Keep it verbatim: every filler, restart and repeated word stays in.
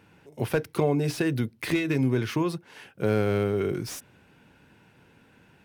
En fait, quand on essaye de créer des nouvelles choses, euh,